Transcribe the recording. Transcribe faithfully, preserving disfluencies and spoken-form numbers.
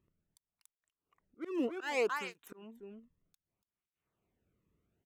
Rimu ayɛ tuntum.